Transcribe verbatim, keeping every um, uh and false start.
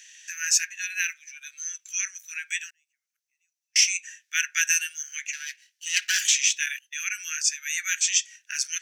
مذهبی داره در وجود ما کار میکنه بدون اینکه بر بدن ما حاکمه که یه بخشیش در اختیار ما هست و یه بخشیش از ما